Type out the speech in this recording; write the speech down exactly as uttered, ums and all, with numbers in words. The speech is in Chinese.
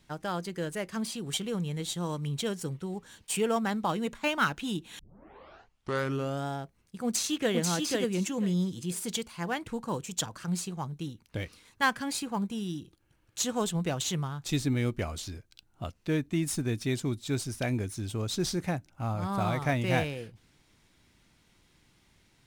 聊到这个在康熙五十六年的时候，闽浙总督觉罗满宝因为拍马屁，对了，一共七个人啊，七个原住民以及四只台湾土口去找康熙皇帝。对，那康熙皇帝之后什么表示吗？其实没有表示啊，对，第一次的接触就是三个字，说试试看啊，哦、找来看一看。